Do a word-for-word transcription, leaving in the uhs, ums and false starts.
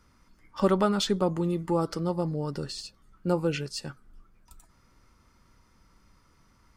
Choroba naszej babuni była to nowa młodość, nowe życie.